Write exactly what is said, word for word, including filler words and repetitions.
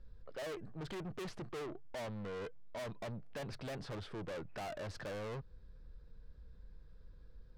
måske den bedste bog om, øh, om, om dansk landsholdsfodbold, der er skrevet.